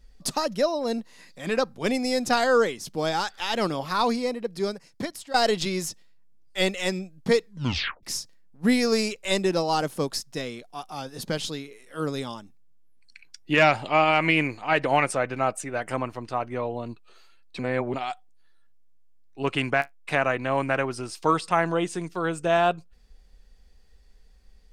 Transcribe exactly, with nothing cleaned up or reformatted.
Todd Gilliland ended up winning the entire race. Boy, I, I don't know how he ended up doing that. Pit strategies and, and pit really ended a lot of folks' day, uh, especially early on. Yeah, uh, I mean, I honestly I did not see that coming from Todd Gilliland. To me, when I, looking back, had I known that it was his first time racing for his dad,